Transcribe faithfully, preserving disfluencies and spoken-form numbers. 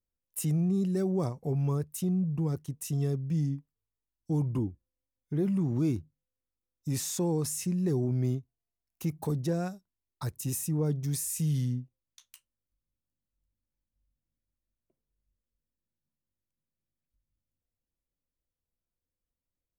Tínilẹ́wà ọmọ tí ń dún akitiyan bí odò rélùwéè, ìṣọ́ sílẹ̀ omi kíkọjá àti síwájú sí i.